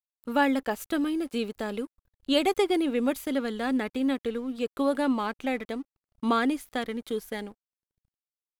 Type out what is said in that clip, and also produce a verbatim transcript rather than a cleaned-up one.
వాళ్ళ కష్టమైన జీవితాలు, ఎడతెగని విమర్శల వల్ల నటీనటులు ఎక్కువగా మాట్లాడటం మానేస్తారని చూసాను.